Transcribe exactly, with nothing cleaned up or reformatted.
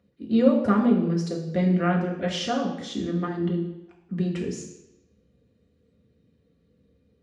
Your coming must have been rather a shock, she reminded Beatrice.